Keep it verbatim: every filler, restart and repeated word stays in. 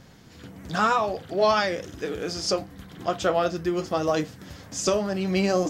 How? Why? This is so much I wanted to do with my life. So many meals.